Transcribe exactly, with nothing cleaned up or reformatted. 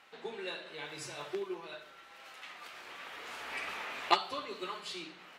جملة يعني سأقولها. أنطونيو جرامشي